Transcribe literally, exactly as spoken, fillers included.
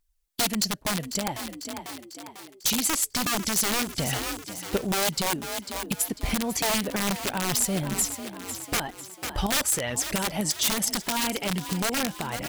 even to the point of death. Jesus didn't deserve death, but we do. It's the penalty we've earned for our sins. But Paul says God has justified and glorified